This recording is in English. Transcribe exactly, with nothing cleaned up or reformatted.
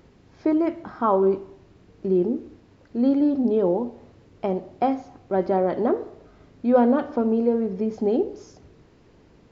Philip Hoalim, Lily Neo, and S Rajaratnam. You are not familiar with these names?